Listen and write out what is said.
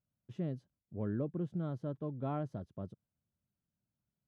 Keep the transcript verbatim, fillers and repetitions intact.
तशेंच व्हडलो प्रस्न आसा तो गाळ सांचपाचो